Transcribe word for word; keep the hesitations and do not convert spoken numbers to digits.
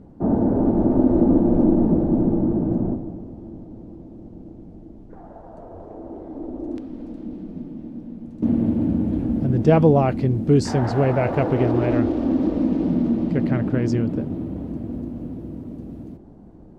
And the Devil Lock can boost things way back up again later. Get kind of crazy with it.